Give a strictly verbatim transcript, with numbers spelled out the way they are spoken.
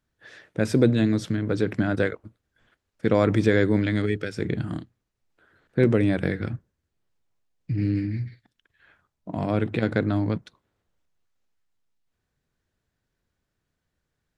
पैसे बच जाएंगे, उसमें बजट में आ जाएगा। फिर और भी जगह घूम लेंगे वही पैसे के, हाँ। फिर बढ़िया रहेगा। हम्म। और क्या करना होगा तो?